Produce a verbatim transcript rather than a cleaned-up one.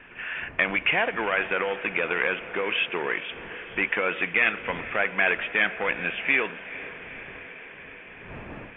And we categorize that all together as ghost stories because, again, from a pragmatic standpoint in this field,